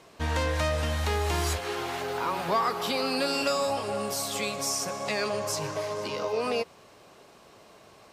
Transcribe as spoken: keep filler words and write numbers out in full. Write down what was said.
I'm walking alone, the streets are empty. The only